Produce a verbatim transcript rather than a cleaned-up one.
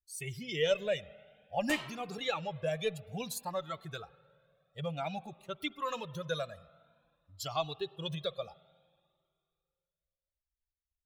ସେହି ଏୟାରଲାଇନ୍ ଅନେକ ଦିନ ଧରି ଆମ ବ୍ୟାଗେଜ୍ ଭୁଲ ସ୍ଥାନରେ ରଖିଦେଲା ଏବଂ ଆମକୁ କ୍ଷତିପୂରଣ ମଧ୍ୟ ଦେଲା ନାହିଁ, ଯାହା ମୋତେ କ୍ରୋଧିତ କଲା।